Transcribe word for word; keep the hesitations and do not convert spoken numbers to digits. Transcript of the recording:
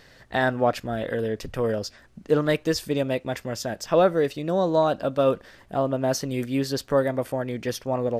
and watch my earlier tutorials. It'll make this video make much more sense. However, if you know a lot about L M M S and you've used this program before and you just want a little